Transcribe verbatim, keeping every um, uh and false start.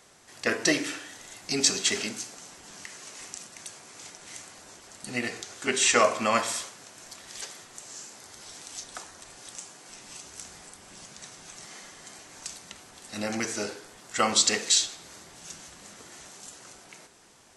go deep into the chicken. You need a good sharp knife. And then with the drumsticks,